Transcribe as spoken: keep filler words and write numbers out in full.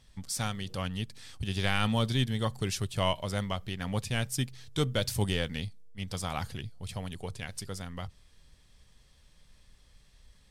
számít annyit, hogy egy Real Madrid, még akkor is, hogyha az Mbappé nem ott játszik, többet fog érni, mint az Al-Ahly, hogyha mondjuk ott játszik az Mbappé.